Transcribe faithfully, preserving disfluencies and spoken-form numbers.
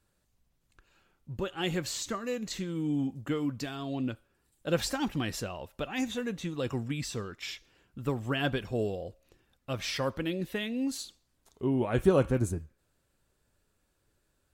But I have started to go down, and I've stopped myself, but I have started to like research the rabbit hole of sharpening things. Ooh, I feel like that is a